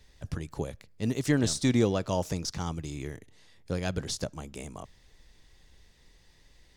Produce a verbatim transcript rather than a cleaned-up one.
pretty quick. And if you're in yeah. a studio like All Things Comedy, you're, you're like, I better step my game up.